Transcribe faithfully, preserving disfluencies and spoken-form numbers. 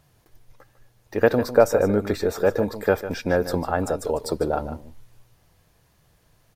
Die Rettungsgasse ermöglicht es Rettungskräften, schnell zum Einsatzort zu gelangen.